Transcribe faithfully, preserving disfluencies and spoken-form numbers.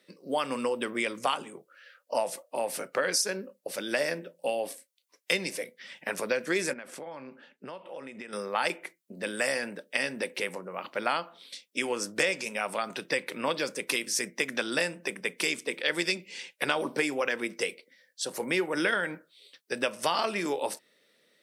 want to know the real value of, of a person, of a land, of anything. And for that reason, Ephron not only didn't like the land and the cave of the Machpelah, he was begging Avram to take not just the cave, say, take the land, take the cave, take everything, and I will pay you whatever it takes. So for me, we learn that the value of